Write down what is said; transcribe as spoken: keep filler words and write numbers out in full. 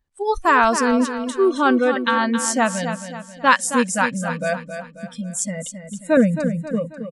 four thousand two hundred and seven. That's the exact number, the king said, referring to the book.